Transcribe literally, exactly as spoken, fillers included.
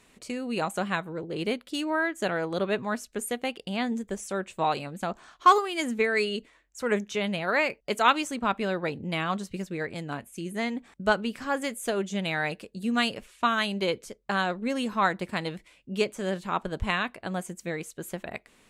Two, we also have related keywords that are a little bit more specific and the search volume. So Halloween is very sort of generic. It's obviously popular right now just because we are in that season, but because it's so generic, you might find it uh, really hard to kind of get to the top of the pack unless it's very specific.